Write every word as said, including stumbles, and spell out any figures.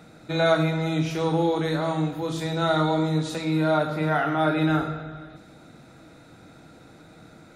بالله من شرور أنفسنا ومن سيئات أعمالنا